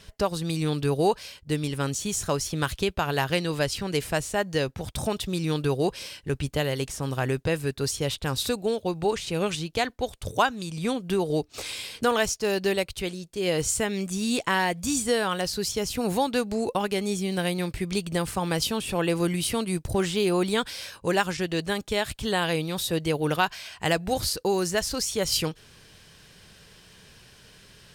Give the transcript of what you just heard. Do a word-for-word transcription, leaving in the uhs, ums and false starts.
quatorze millions d'euros. deux mille vingt-six sera aussi marqué par la rénovation des façades pour trente millions d'euros. L'hôpital Alexandra Lepay veut aussi acheter un second robot chirurgical pour trois millions d'euros. Dans le reste de l'actualité, samedi à dix heures, l'association Vent debout organise une réunion publique d'information sur l'évolution du projet éolien au large de Dunkerque. La réunion se déroulera à la Bourse aux associations.